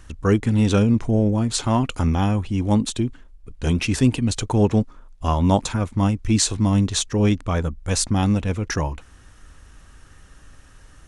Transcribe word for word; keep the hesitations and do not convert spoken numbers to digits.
has broken his own poor wife's heart, and now he wants to. But don't you think it, Mister Caudle. I'll not have my peace of mind destroyed by the best man that ever trod."